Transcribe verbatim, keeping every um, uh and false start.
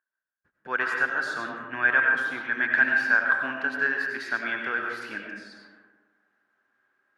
Por esta razón, no era posible mecanizar juntas de deslizamiento eficientes.